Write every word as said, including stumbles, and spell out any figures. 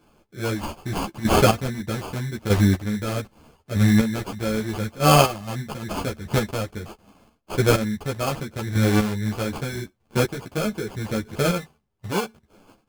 like, his, his shotgun, he dice him because he was going to die. And then the next day, he's like, ah, I'm, I'm stuck, I can't attack this. So then Cliff Oscar comes in the room and he's like, hey, did I just attack this? And he's like, yeah, what?